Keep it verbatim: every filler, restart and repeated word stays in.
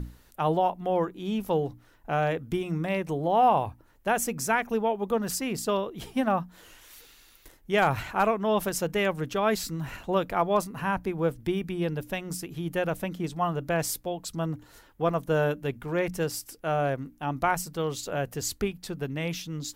a lot more evil uh, being made law. That's exactly what we're going to see. So, you know, yeah, I don't know if it's a day of rejoicing. Look, I wasn't happy with Bibi and the things that he did. I think he's one of the best spokesmen, one of the, the greatest um, ambassadors uh, to speak to the nations,